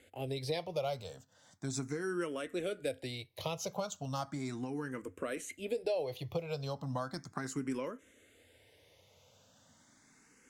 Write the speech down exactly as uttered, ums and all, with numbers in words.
on the example that I gave, there's a very real likelihood that the consequence will not be a lowering of the price, even though if you put it in the open market, the price would be lower.